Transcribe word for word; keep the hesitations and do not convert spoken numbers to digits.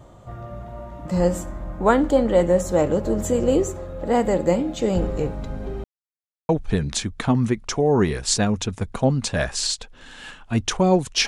Thus, one can rather swallow tulsi leaves rather than chewing it. Help him to come victorious out of the contest. A twelve